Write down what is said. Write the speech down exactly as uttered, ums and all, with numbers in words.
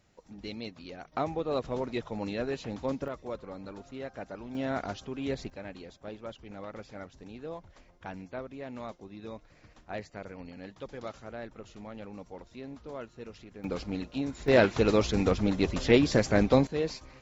de media. Han votado a favor diez comunidades, en contra cuatro. Andalucía, Cataluña, Asturias y Canarias. País Vasco y Navarra se han abstenido. Cantabria no ha acudido a esta reunión. El tope bajará el próximo año al uno por ciento, al cero coma siete en dos mil quince, al cero coma dos en dos mil dieciséis. Hasta entonces